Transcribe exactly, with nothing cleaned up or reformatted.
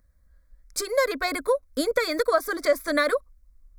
చిన్న రిపేరుకు ఇంత ఎందుకు వసూలు చేస్తున్నారు?